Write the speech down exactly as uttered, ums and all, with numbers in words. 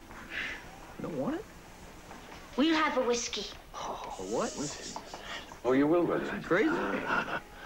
Don't want it? Will you have a whiskey? Oh, what? Oh, you will, brother. Crazy.